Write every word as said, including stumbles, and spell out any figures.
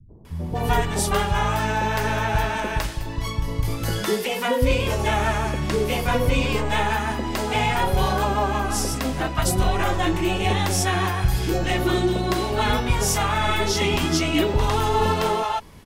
Vamos falar. Viva a vida, viva a vida, é a voz da pastoral da criança, levando uma mensagem de amor.